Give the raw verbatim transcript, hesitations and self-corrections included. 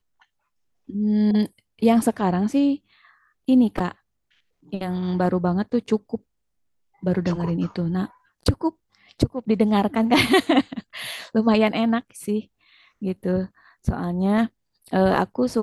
Hmm, yang sekarang sih ini Kak, yang baru banget tuh cukup baru Cukup. dengerin itu. Nah, cukup cukup didengarkan kan. Lumayan enak sih gitu. Soalnya eh, aku